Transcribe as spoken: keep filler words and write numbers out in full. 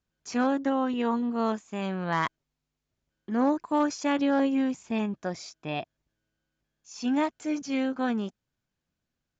町道よんごうせんは、農耕車両優先として、しがつじゅうごにち、